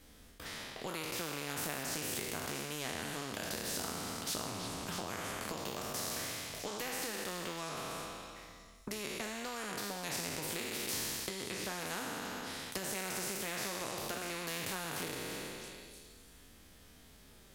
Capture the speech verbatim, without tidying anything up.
Och det är troligen fem siffrigt att det är mer än hundratusen som har gått åt. Och dessutom då, det är enormt många som är på flykt i Ukraina. Den senaste siffran jag såg var åtta miljoner internflykt.